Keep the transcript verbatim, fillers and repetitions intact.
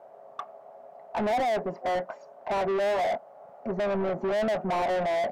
Another of his works, Fabiola, is in the Museum of Modern Art.